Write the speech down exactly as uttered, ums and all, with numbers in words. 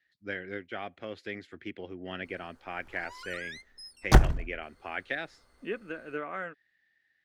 their their job postings for people who want to get on podcasts saying, hey, help me get on podcasts? Yep, there, there are.